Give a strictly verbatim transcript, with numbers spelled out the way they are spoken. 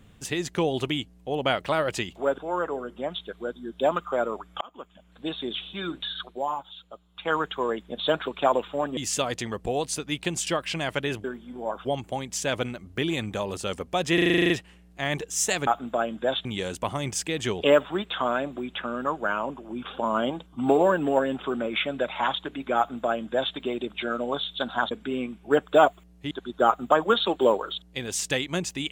It's his call to be all about clarity. Whether for it or against it, whether you're Democrat or Republican, this is huge swaths of territory in Central California. He's citing reports that the construction effort is one point seven billion dollars over budget and seven by investing years behind schedule. Every time we turn around, we find more and more information that has to be gotten by investigative journalists and has to be being ripped up to be gotten by whistleblowers. In a statement, the